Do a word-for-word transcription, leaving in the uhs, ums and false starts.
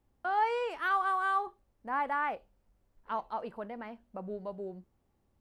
เอ้ยเอาเอาเอาได้ได้เอาเอาอีกคนได้ไหมบาบูมบาบูม